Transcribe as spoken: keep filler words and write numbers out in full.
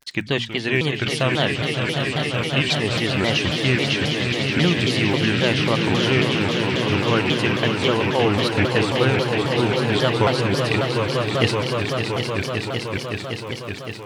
С точки зрения персонажей, личности Шухевича, люди с его ближайшего окружения, руководитель отдела Олмской эс бэ, безопасности.